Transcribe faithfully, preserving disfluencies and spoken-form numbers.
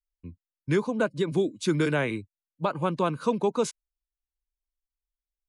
Nếu không đạt nhiệm vụ trường đời này, bạn hoàn toàn không có cơ sở